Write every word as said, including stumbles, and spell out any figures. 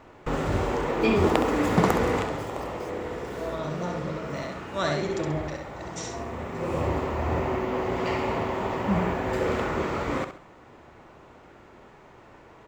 うん。ああ、なるほどね。まあいいと思うけどね。